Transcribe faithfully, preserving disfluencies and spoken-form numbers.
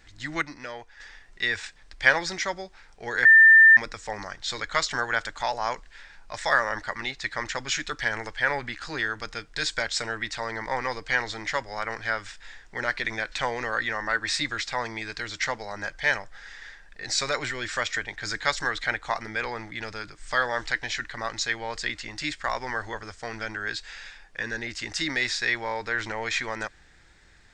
You wouldn't know if the panel was in trouble or if with the phone line. So the customer would have to call out a fire alarm company to come troubleshoot their panel. The panel would be clear, but the dispatch center would be telling them, oh no, the panel's in trouble. I don't have, we're not getting that tone, or you know, my receiver's telling me that there's a trouble on that panel. And so that was really frustrating because the customer was kind of caught in the middle, and you know, the, the fire alarm technician would come out and say, well, it's A T and T's problem, or whoever the phone vendor is, and then A T and T may say, well, there's no issue on that.